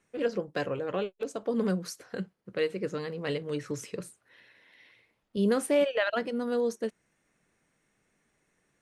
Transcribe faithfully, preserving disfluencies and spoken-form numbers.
Quiero ser un perro, la verdad los sapos no me gustan. Me parece que son animales muy sucios. Y no sé, la verdad que no me gusta.